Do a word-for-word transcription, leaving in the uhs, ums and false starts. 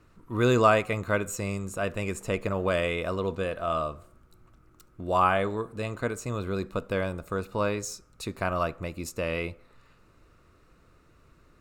Really like end credit scenes. I think it's taken away a little bit of why we're, the end credit scene was really put there in the first place to kind of like make you stay.